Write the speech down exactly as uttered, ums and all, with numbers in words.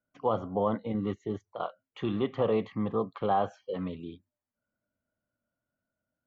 He was born in Leicester to literate middle-class family.